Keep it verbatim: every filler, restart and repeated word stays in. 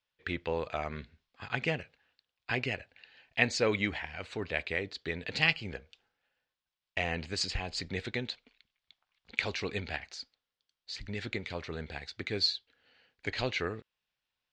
people. Um, I get it. I get it. And so you have for decades been attacking them. And this has had significant cultural impacts. Significant cultural impacts because the culture